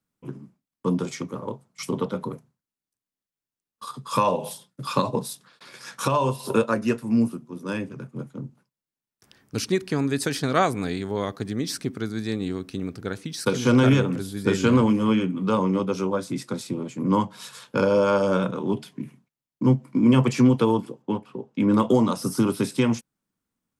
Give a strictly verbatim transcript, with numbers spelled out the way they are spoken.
Бондарчука. Вот что-то такое. Хаос. Хаос. Хаос, одет в музыку, знаете, такое. Но Шнитке, он ведь очень разный. Его академические произведения, его кинематографические Совершенно верно. произведения. Совершенно у него, да, у него даже вальс есть красивый очень. Но э, вот, ну, у меня почему-то вот, вот именно он ассоциируется с тем, что